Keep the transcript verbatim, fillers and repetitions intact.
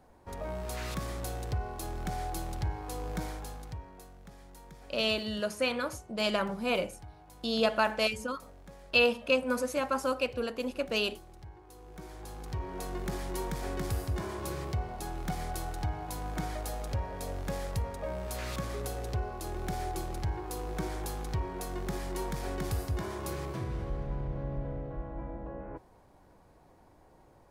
Eh, los senos de las mujeres. Y aparte de eso, es que no sé si ha pasado que tú le tienes que pedir.